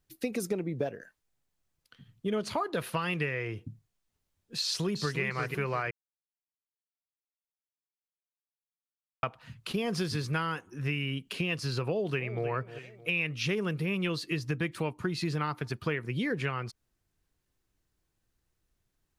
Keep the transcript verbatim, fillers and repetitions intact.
think is going to be better? You know, it's hard to find a sleeper, sleeper game, I game. feel like. Kansas is not the Kansas of old anymore, and Jalen Daniels is the Big twelve preseason offensive player of the year, John.